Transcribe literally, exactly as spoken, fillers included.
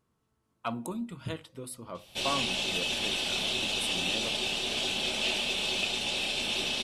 I'm going to hate those who have found their treasure because I never